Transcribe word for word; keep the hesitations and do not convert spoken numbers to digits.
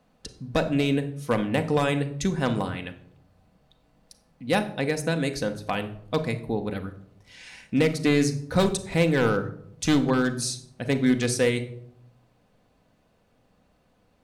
buttoning from neckline to hemline. Yeah, I guess that makes sense. Fine. Okay, cool, whatever. Next is coat hanger. Two words. I think we would just say